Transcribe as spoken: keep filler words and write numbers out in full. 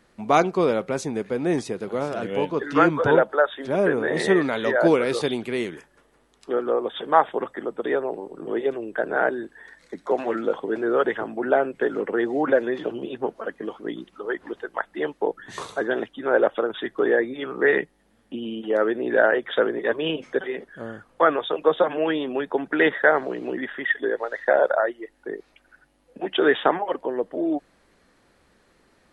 un banco de la Plaza Independencia, ¿te acuerdas? Al poco el tiempo. Banco de la Plaza Independencia. Claro, eso era una locura, los, eso era increíble. Los, los, los semáforos que el otro día lo, lo veía en un canal, de cómo los vendedores ambulantes lo regulan ellos mismos para que los, ve, los vehículos estén más tiempo, allá en la esquina de la Francisco de Aguirre y avenida ex avenida Mitre. Ah. Bueno, son cosas muy muy complejas, muy muy difíciles de manejar. Hay este mucho desamor con lo público.